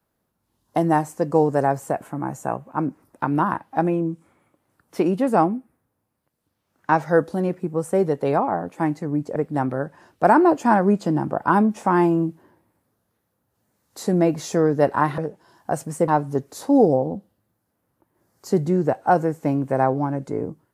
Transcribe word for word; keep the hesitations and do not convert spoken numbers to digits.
And that's the goal that I've set for myself. I'm, I'm not. I mean, to each his own. I've heard plenty of people say that they are trying to reach a big number, but I'm not trying to reach a number. I'm trying to make sure that I have a specific, have the tool to do the other thing that I want to do.